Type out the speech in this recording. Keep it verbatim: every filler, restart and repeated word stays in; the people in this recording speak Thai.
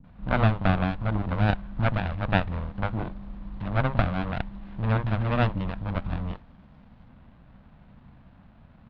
ก็ลองต่อรองมาดูแต่ว่าถ้าแบบถ้าแบบเนี่ยก็คือถามว่าต้องต่อรองแหละไม่งั้นทำให้ได้จริงเนี่ยต้องแบบนี้